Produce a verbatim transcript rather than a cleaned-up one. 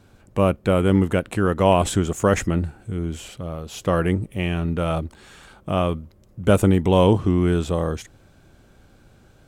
But uh, then we've got Kira Goss, who's a freshman, who's uh, starting, and uh, uh, Bethany Blow, who is our